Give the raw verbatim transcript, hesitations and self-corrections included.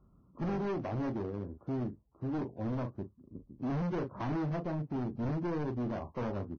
그리고 만약에 그, 그거 얼마 그, 임대, 간이 화장실 임대비가 아까워가지고